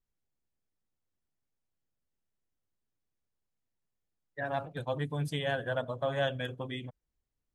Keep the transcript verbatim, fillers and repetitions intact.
यार आपकी हॉबी कौन सी है यार, जरा बताओ यार मेरे को भी।